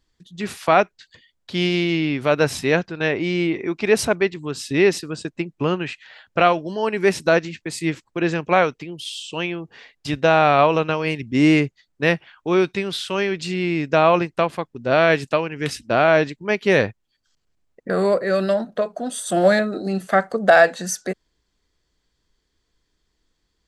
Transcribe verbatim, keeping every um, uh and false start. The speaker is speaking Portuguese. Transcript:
De fato que vai dar certo, né? E eu queria saber de você se você tem planos para alguma universidade em específico. Por exemplo, ah, eu tenho um sonho de dar aula na U N B, né? Ou eu tenho um sonho de dar aula em tal faculdade, tal universidade. Como é que é? Eu, eu não estou com sonho em faculdade